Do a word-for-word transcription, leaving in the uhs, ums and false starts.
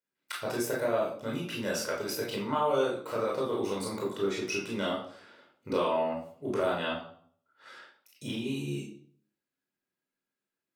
A to jest taka, no nie pineska, to jest takie małe, kwadratowe urządzonko, które się przypina do ubrania i